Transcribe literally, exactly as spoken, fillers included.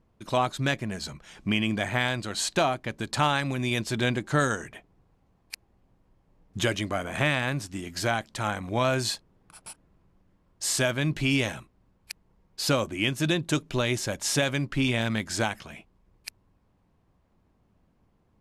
the clock's mechanism, meaning the hands are stuck at the time when the incident occurred. Judging by the hands, the exact time was seven p m So the incident took place at seven p m exactly.